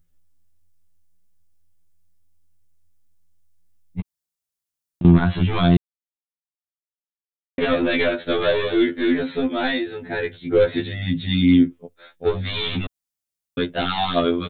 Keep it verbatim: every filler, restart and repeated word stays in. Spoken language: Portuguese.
Massa demais. Legal, legal. Eu, eu já sou mais um cara que gosta de, de ouvir e tal. Eu